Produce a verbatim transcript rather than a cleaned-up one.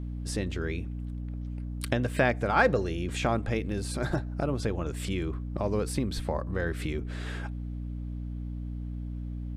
century. And the fact that I believe Sean Payton is, I don't want to say one of the few, although it seems far, very few,